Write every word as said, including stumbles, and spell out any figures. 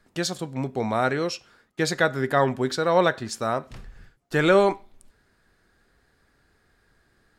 και σε αυτό που μου είπε ο Μάριος και σε κάτι δικά μου που ήξερα, όλα κλειστά. Και λέω,